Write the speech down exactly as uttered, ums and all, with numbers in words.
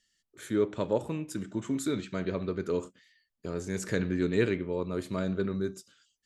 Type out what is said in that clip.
für ein paar Wochen ziemlich gut funktioniert. Ich meine, wir haben damit auch, ja, wir sind jetzt keine Millionäre geworden, aber ich meine, wenn du mit